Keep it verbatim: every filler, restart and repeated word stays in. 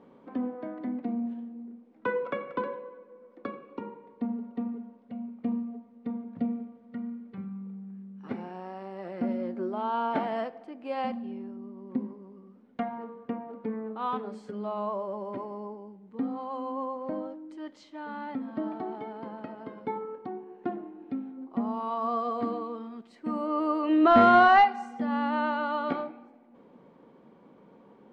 I'd like to get you on a slow boat to China, all to myself.